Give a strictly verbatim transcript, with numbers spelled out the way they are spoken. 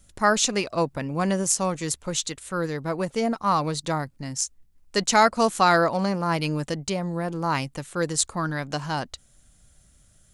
partially open. One of the soldiers pushed it further, but within all was darkness, the charcoal fire only lighting with a dim red light the furthest corner of the hut.